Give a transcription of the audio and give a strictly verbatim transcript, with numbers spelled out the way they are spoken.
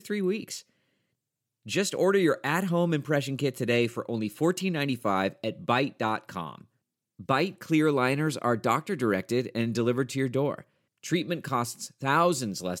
three weeks. Just order your at-home impression kit today for only fourteen ninety-five at Byte dot com. Byte clear liners are doctor-directed and delivered to your door. Treatment costs thousands less